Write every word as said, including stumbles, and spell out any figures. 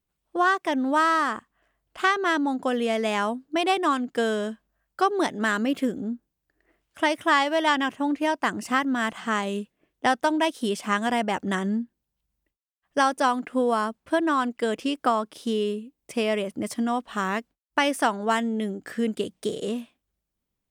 ว่ากันว่าถ้ามามองโกเลียแล้วไม่ได้นอนเกอก็เหมือนมาไม่ถึงคล้ายๆเวลานักท่องเที่ยวต่างชาติมาไทยแล้วต้องได้ขี่ช้างอะไรแบบนั้นเราจองทัวร์เพื่อนอนเกอที่กอคีเทเรส National Park ไปสองวันหนึ่งคืนเก๋ๆ